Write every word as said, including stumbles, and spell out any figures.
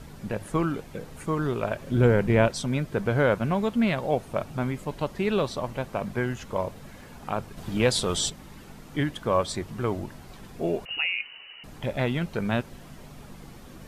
det full, fullödiga som inte behöver något mer offer. Men vi får ta till oss av detta budskap att Jesus utgav sitt blod. Och det är ju inte med